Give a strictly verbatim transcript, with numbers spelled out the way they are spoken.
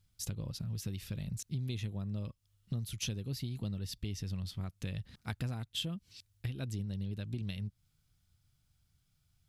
questa cosa, questa differenza. Invece quando non succede così, quando le spese sono fatte a casaccio, l'azienda inevitabilmente